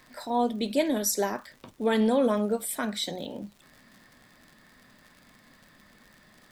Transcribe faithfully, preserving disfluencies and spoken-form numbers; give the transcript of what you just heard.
called beginner's luck were no longer functioning.